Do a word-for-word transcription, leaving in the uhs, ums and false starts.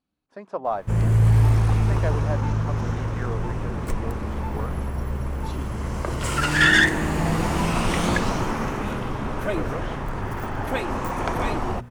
Saints alive, man. I think I would have you come with me here over here to go to work. Crazy. Crazy. Crazy.